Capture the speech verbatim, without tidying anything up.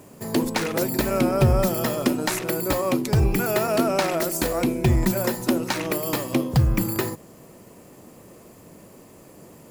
وافترقنا نسألك الناس عني لا تخاف.